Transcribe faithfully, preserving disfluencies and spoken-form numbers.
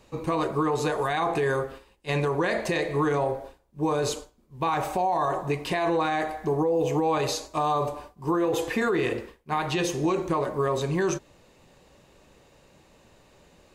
pellet grills that were out there, and the Rectech grill was by far the Cadillac, the Rolls-Royce of grills, period, not just wood pellet grills. And here's